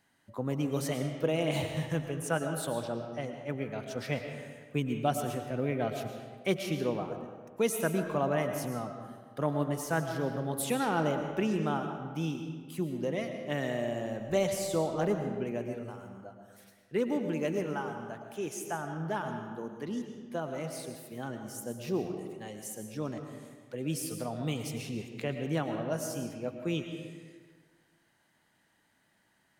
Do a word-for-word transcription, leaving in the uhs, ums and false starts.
Come dico sempre, pensate a un social e e Ubriacaccio c'è, quindi basta cercare Ubriacaccio e ci trovate. Questa piccola parentesi, una promo messaggio promozionale prima di chiudere, eh, verso la Repubblica d'Irlanda. Repubblica d'Irlanda che sta andando dritta verso il finale di stagione, finale di stagione previsto tra un mese circa, e vediamo la classifica qui.